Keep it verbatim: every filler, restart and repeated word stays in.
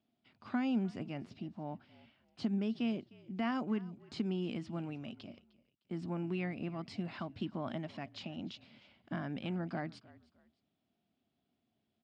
crimes against people, to make it, that would, to me, is when we make it, is when we are able to help people and affect change um, in regards